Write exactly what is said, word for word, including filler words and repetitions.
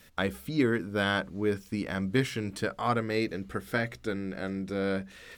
I fear that with the ambition to automate and perfect and, and uh,